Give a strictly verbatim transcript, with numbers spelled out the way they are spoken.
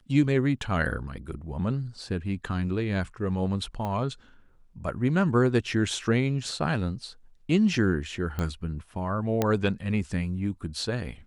"You may retire, my good woman," said he kindly after a moment's pause, "but remember that your strange silence injures your husband far more than anything you could say."